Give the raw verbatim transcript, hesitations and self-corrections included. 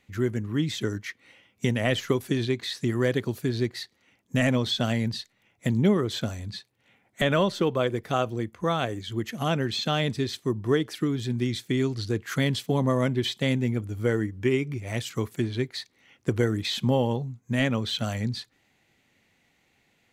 driven research in astrophysics, theoretical physics, nanoscience, and neuroscience, and also by the Kavli Prize, which honors scientists for breakthroughs in these fields that transform our understanding of the very big, astrophysics, the very small, nanoscience.